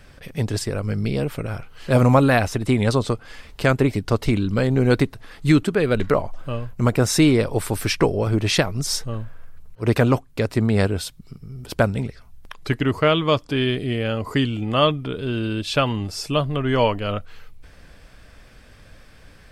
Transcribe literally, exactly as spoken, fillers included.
intressera mig mer för det här. Även om man läser i tidningar så, så kan jag inte riktigt ta till mig nu när jag tittar. YouTube är väldigt bra. Ja. När man kan se och få förstå hur det känns. Ja. Och det kan locka till mer spänning liksom. Tycker du själv att det är en skillnad i känsla när du jagar?